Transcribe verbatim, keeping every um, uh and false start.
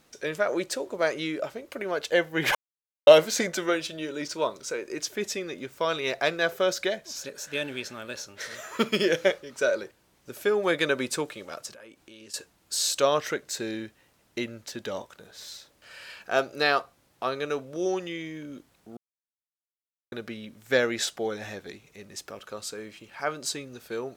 In fact, we talk about you, I think, pretty much every I've seen to mention you at least once. So it's fitting that you're finally and our first guest. It's the only reason I listen. So. Yeah, exactly. The film we're going to be talking about today is Star Trek two Into Darkness. Um, now, I'm going to warn you, we're going to be very spoiler heavy in this podcast. So if you haven't seen the film,